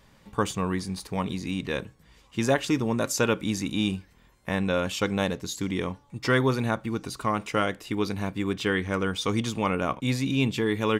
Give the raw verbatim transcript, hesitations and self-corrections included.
personal reasons to want Eazy-E dead. He's actually the one that set up Eazy-E and uh, Suge Knight at the studio. Dre wasn't happy with this contract. He wasn't happy with Jerry Heller, so he just wanted out. Eazy-E and Jerry Heller